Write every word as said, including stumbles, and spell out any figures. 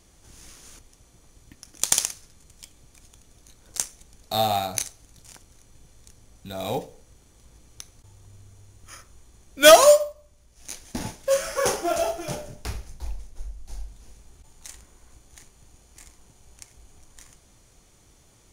Uh, no. No?